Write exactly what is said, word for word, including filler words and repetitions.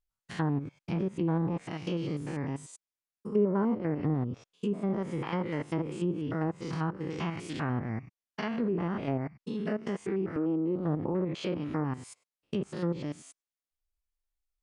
Um, Encima Fajitas. We wonder and he sent us an address at easy for us to talk to the taxi driver. After we got there, he took us three Korean noodle and ordered chicken for us. It's delicious.